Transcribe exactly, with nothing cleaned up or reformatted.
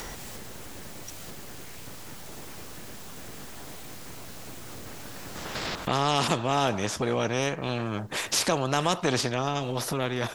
ああ、まあね、それはね。うん。しかもなまってるしな、オーストラリア。